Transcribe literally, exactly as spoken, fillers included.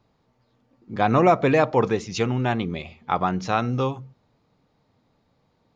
Ganó la pelea por decisión unánime, avanzando